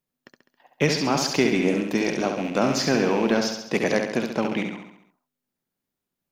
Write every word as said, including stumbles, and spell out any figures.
Es más que evidente la abundancia de obras de carácter taurino.